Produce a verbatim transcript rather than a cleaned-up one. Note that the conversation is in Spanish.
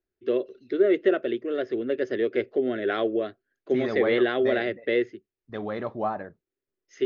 ¿Tú, tú te viste la película, la segunda que salió, que es como en el agua, Sí, cómo The se ve Weight el of, agua, las the, the, especies? the Weight of Water. Sí,